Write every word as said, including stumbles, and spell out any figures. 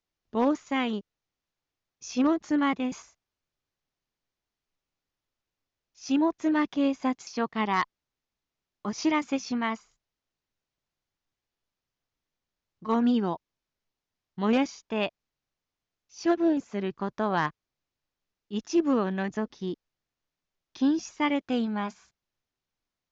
防災。下妻です。下妻警察署からお知らせします。ゴミを燃やして処分することは一部を除き禁止されています。